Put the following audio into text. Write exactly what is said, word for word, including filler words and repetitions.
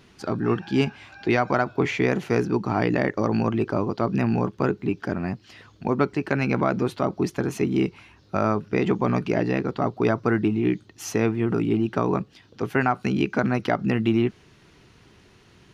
Upload किए तो यहाँ पर आपको शेयर फेसबुक हाईलाइट और मोर लिखा होगा, तो आपने मोर पर क्लिक करना है। मोर पर क्लिक करने के बाद दोस्तों आपको इस तरह से ये पेज ओपन होकर आ जाएगा। तो आपको यहाँ पर डिलीट सेव वीडियो ये लिखा होगा। तो फ्रेंड आपने ये करना है कि आपने डिलीट